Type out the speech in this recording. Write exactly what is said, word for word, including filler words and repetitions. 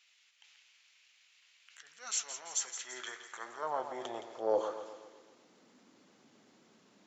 когда сломался телек когда мобильник плох